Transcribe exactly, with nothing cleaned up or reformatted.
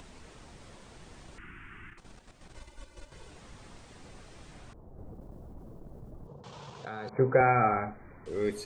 À, Chuka à? Ừ,